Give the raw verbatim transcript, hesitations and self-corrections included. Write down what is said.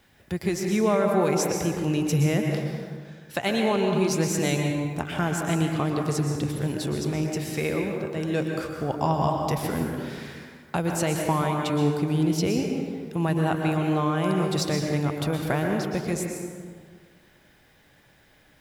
Because you are a voice that people need to hear. For anyone who's listening that has any kind of visible difference or is made to feel that they look or are different, I would say find your community, and whether that be online or just opening up to a friend, because